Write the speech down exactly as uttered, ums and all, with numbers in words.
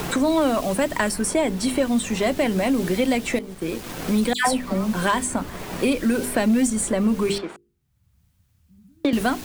souvent euh, en fait associés à différents sujets pêle-mêle au gré de l'actualité, migration, race et le fameux islamo-gauchisme. deux mille vingt,